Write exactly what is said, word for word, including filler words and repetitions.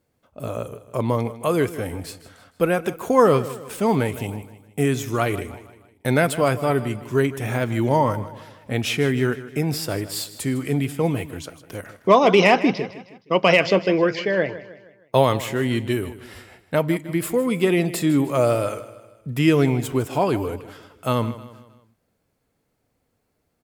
uh, among other things. But at the core of filmmaking is writing. And that's why I thought it'd be great to have you on and share your insights to indie filmmakers out there. Well, I'd be happy to. Hope I have something worth sharing. Oh, I'm sure you do. Now, be- before we get into uh, dealings with Hollywood, um,